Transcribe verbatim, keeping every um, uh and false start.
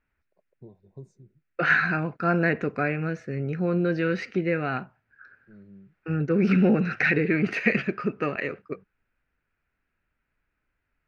そうなんですね。わかんないとこありますね。日本の常識では、うん。うん、度肝を抜かれるみたいなことはよく